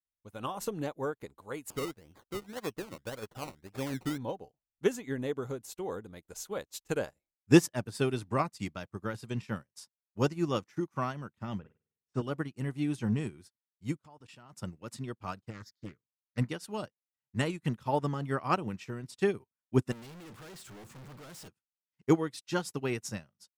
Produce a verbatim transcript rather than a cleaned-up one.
With an awesome network and great savings, there's never been a better time to join T-Mobile. Visit your neighborhood store to make the switch today. This episode is brought to you by Progressive Insurance. Whether you love true crime or comedy, celebrity interviews or news, you call the shots on what's in your podcast queue. And guess what? Now you can call them on your auto insurance too with the Name Your Price tool from Progressive. It works just the way it sounds.